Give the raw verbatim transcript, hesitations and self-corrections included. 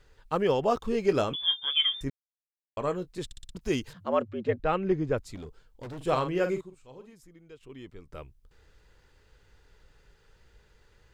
আমি অবাক হয়ে গেলাম সরানোর চেষ্টা করতেই আমার পেটে টান লেগে যাচ্ছিল, অথচ আমি আগে খুব সহজেই সিলিন্ডার সরিয়ে ফেলতাম।